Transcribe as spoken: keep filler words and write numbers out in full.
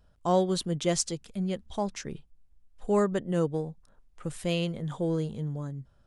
All was majestic and yet paltry, poor but noble, profane and holy in one.